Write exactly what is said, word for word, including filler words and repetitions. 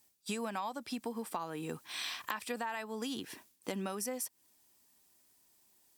you and all the people who follow you. After that I will leave." Then Moses